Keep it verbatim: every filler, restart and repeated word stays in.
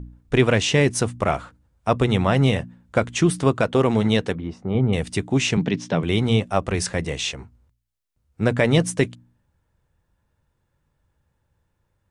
превращается в прах, а понимание, как чувство, которому нет объяснения в текущем представлении о происходящем. Наконец-таки,